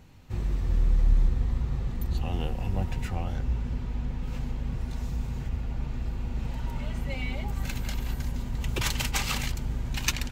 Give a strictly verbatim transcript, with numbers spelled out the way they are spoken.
So I'd like to try it.